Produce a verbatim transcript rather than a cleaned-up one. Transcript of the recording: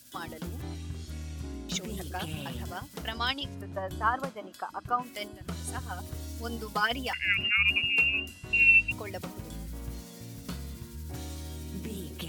ಮಾಡಲು ಶೋಧಕ ಅಥವಾ ಪ್ರಮಾಣೀಕೃತ ಸಾರ್ವಜನಿಕ ಅಕೌಂಟೆಂಟ್ ಅನ್ನು ಸಹ ಒಂದು ಬಾರಿಯ ಕೊಳ್ಳಬಹುದು.